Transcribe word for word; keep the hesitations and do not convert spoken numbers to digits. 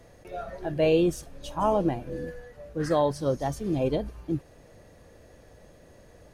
Abbé Charlemagne was also designated